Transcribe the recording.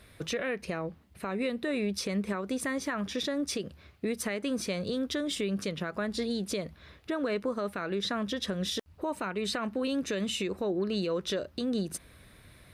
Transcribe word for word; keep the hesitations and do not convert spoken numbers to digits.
之二条，法院对于前条第三项之申请，于裁定前应征询检察官之意见，认为不合法律上之程式或法律上不应准许或无理由者，应以